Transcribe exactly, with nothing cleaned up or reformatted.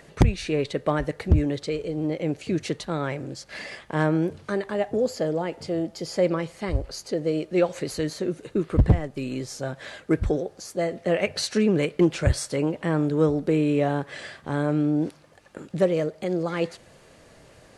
appreciated by the community in, in future times. Um, and I'd also like to, to say my thanks to the, the officers who've, who prepared these uh, reports. They're, they're extremely interesting and will be uh, um, very enlightening.